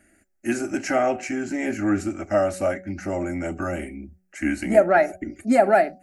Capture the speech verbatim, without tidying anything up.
Is it the child choosing it, or is it the parasite controlling their brain choosing yeah, it? Yeah, right. Yeah, right.